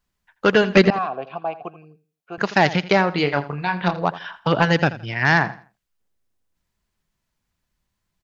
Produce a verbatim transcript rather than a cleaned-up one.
ก็เดินไปด่าเลยทำไมคุณซื้อกาแฟแค่แก้วเดียวคุณนั่งทั้งวันเอออะไรแบบเนี้ย